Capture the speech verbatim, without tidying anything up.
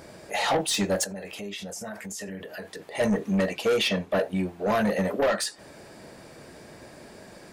helps you, that's a medication, that's not considered a dependent medication, but you want it and it works,